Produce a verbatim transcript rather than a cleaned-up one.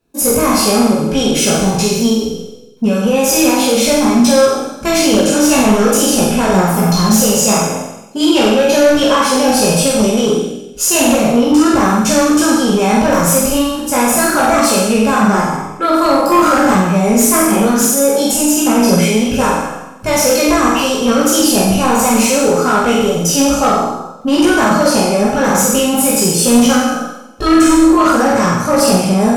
此大选舞弊手段之一。纽约虽然是深蓝州，但是也出现了邮寄选票的反常现象。以纽约州第二十六选区为例，现任民主党州众议员布拉斯汀在三号大选日当晚落后共和党人萨凯洛斯一千七百九十一票，但随着大批邮寄选票在十五号被点清后，民主党候选人布拉斯汀自己宣称，多出共和党候选人